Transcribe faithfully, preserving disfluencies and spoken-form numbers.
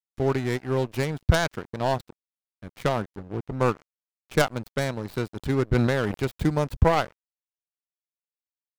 forty-eight-year-old James Patrick in Austin have charged him with the murder. Chapman's family says the two had been married just two months prior.